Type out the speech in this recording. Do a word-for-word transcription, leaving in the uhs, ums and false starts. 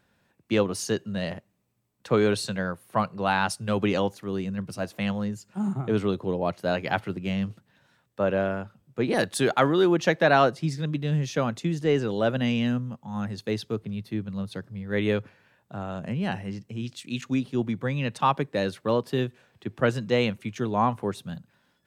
be able to sit in the Toyota Center front glass. Nobody else really in there besides families. Uh-huh. It was really cool to watch that like after the game. But uh, but yeah, so I really would check that out. He's going to be doing his show on Tuesdays at eleven a.m. on his Facebook and YouTube and Lone Star Community Radio. Uh, and yeah, he, each each week he'll be bringing a topic that is relative to present day and future law enforcement.